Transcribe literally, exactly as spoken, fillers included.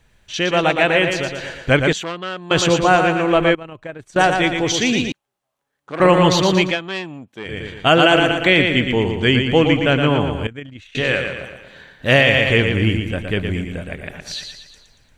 Faceva la carezza perché sua mamma e suo padre non l'avevano carezzata e così, cromosomicamente, all'archetipo dei Politano e degli Scher. Eh, che vita, che vita, ragazzi.